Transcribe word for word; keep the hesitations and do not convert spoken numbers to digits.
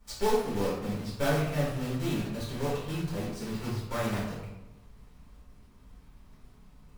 Skillful workman is very careful indeed as to what he takes as his brain ethic.